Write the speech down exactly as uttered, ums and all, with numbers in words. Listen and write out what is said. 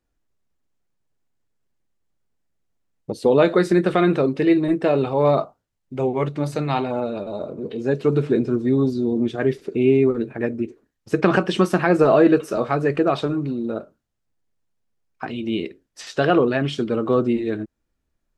بس والله كويس ان انت فعلا انت قلت لي ان انت اللي هو دورت مثلا على ازاي ترد في الانترفيوز ومش عارف ايه والحاجات دي. بس انت ما خدتش مثلا حاجه زي ايلتس او حاجه زي كده عشان ال... يعني تشتغل، ولا هي مش للدرجه دي يعني؟